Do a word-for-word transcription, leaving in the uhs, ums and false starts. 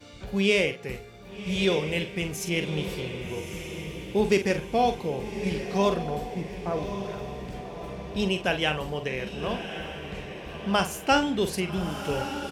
Quiete, io nel pensier mi fingo, ove per poco il corno più paura. In italiano moderno, ma stando seduto